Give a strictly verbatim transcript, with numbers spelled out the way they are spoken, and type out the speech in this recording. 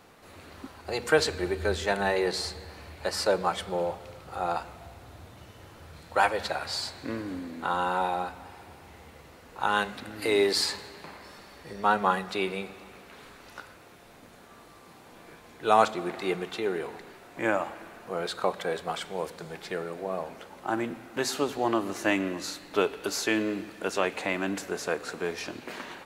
I think principally because Genet is, is so much more uh, gravitas, mm. uh, and mm. is, in my mind, dealing largely with the immaterial. Yeah. Whereas Cocteau is much more of the material world. I mean, this was one of the things that as soon as I came into this exhibition,